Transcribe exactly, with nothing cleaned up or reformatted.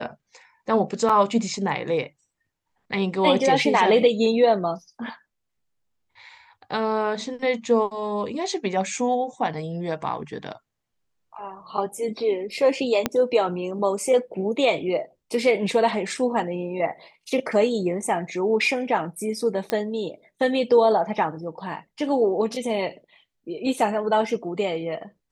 的，但我不知道具体是哪一类。那你给我那你知道是解释一下呗？哪类的音乐吗？呃，是那种应该是比较舒缓的音乐吧，我觉得。啊，好机智！硕士研究表明，某些古典乐，就是你说的很舒缓的音乐，是可以影响植物生长激素的分泌，分泌多了它长得就快。这个我我之前也也也想象不到是古典乐。